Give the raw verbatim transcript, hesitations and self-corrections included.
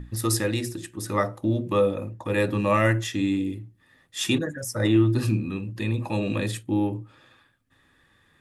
socialista, tipo, sei lá, Cuba, Coreia do Norte, China já saiu, não tem nem como, mas tipo,